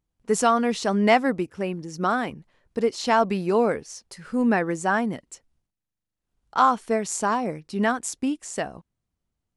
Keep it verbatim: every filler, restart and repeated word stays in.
This honor shall never be claimed as mine, but it shall be yours, to whom I resign it." "Ah, fair sire, do not speak so.